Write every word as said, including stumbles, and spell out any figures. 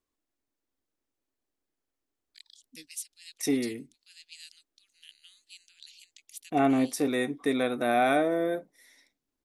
Bebé se puede aprovechar un Sí. poco de vida nocturna, ¿no? Viendo a la gente que está por Ah, no, ahí. excelente, la verdad.